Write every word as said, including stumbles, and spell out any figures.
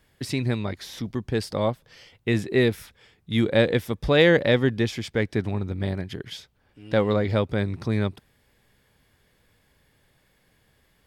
seen him like super pissed off is if you if a player ever disrespected one of the managers mm. that were like helping clean up